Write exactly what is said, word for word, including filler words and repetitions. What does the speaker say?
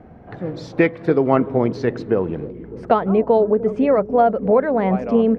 Stick to the one point six billion dollars. Scott Nickel with the Sierra Club Borderlands team